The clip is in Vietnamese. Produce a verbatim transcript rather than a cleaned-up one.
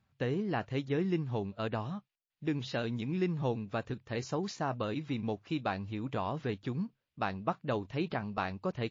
Tế là thế giới linh hồn ở đó. Đừng sợ những linh hồn và thực thể xấu xa bởi vì một khi bạn hiểu rõ về chúng, bạn bắt đầu thấy rằng bạn có thể